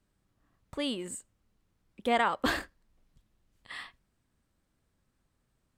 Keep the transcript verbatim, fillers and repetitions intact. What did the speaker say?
Please, get up.